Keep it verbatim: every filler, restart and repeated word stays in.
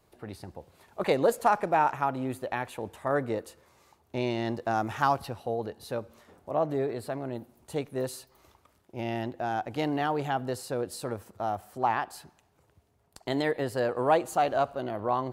Pretty simple. Okay, let's talk about how to use the actual target and um, how to hold it. So what I'll do is I'm going to take this, and uh, again, now we have this so it's sort of uh, flat, and there is a right side up and a wrong